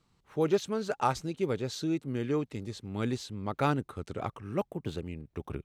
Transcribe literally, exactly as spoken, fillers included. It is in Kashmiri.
فوجس منٛز آسنہٕ کہِ وجہہ سۭتۍ میٛلیٛوو تِہنٛدِس مٲلِس مکانہٕ خٲطرٕ اکھ لۄکُٹ زٔمیٖن ٹُکرٕ۔